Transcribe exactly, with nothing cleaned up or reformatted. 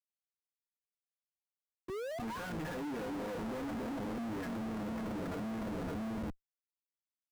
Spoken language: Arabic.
كان حقيقة